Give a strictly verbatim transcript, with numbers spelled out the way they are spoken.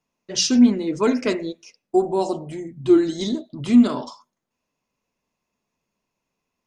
La cheminée volcanique au bord du de l'île du Nord.